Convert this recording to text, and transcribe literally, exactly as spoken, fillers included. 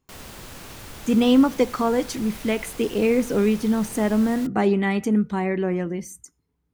The name of the college reflects the area's original settlement by United Empire Loyalists.